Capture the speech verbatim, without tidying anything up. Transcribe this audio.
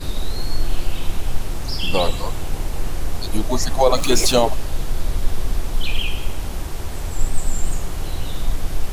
D'accord. Et du coup, c'est quoi la question?